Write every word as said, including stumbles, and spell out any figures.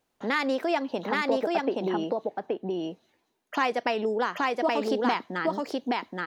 หน้านี้ก็ยังเห็นหน้านี้ก็ยังเห็นทำตัวปกติดีใครจะไปรู้ล่ะใครจะไปคิดแบบนั้นว่าเขาคิดแบบนั้น